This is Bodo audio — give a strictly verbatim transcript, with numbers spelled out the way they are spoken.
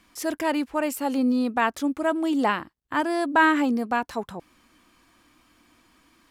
सोरखारि फरायसालिनि बाथरुमफोरा मैला आरो बाहायनो बाथाव थाव।